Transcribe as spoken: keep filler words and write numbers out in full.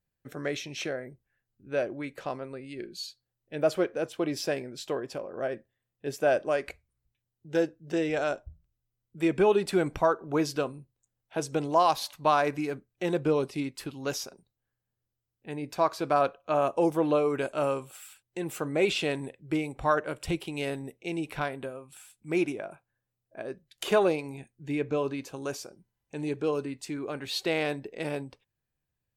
information sharing that we commonly use. And that's what that's what he's saying in The Storyteller, right? Is that like the the uh, the ability to impart wisdom has been lost by the inability to listen. And he talks about uh, overload of information being part of taking in any kind of media, uh, killing the ability to listen and the ability to understand and